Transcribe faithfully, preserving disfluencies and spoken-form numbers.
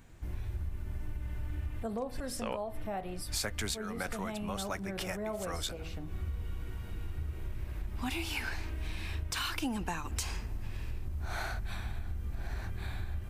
The loafers so, and golf caddies. Sector Zero Metroids most likely can't be frozen. Station. What are you talking about?